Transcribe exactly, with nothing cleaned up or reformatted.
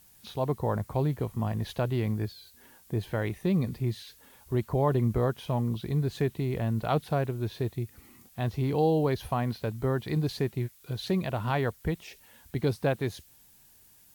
Slobberkorn, a colleague of mine, is studying this this very thing, and he's recording bird songs in the city and outside of the city, and he always finds that birds in the city uh, sing at a higher pitch, because that is